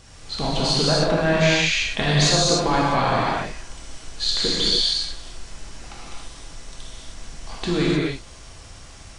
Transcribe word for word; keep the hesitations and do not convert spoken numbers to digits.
So I'll just select the mesh and subdivide by strips. I'll do a